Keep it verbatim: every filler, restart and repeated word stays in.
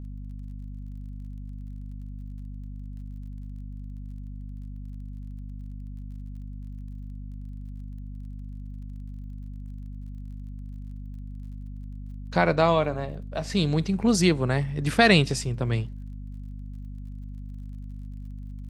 Cara, da hora, né? Assim, muito inclusivo, né? É diferente assim também.